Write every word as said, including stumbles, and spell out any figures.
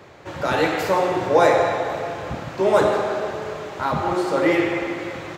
કાર્યક્ષમ હોય તો જ આપણું શરીર